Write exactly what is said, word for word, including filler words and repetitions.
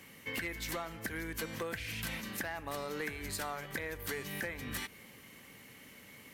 Kids run through the bush, families are everything.